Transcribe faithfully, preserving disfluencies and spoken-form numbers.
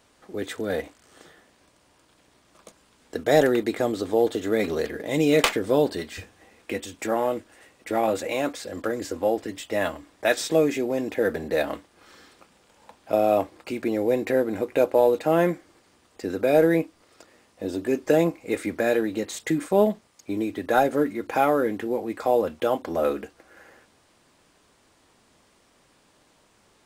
which way. The battery becomes the voltage regulator. Any extra voltage gets drawn, draws amps and brings the voltage down. That slows your wind turbine down. Uh, keeping your wind turbine hooked up all the time to the battery is a good thing. If your battery gets too full, you need to divert your power into what we call a dump load.